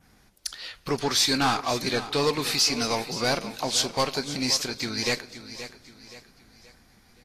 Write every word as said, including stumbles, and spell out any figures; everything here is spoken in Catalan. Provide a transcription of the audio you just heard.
Proporcionar al director de l'Oficina del Govern el suport administratiu directe